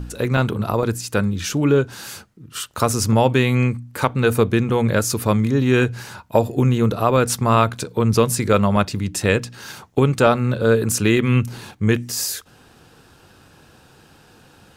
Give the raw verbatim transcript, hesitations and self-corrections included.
England und arbeitet sich dann in die Schule. Krasses Mobbing, kappende Verbindung erst zur Familie, auch Uni und Arbeitsmarkt und sonstiger Normativität und dann äh, ins Leben mit